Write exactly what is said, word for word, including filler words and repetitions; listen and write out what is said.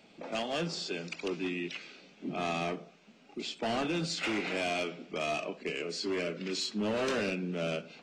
balance, and for the uh, respondents, we have, uh, okay, so we have Miz Miller and uh,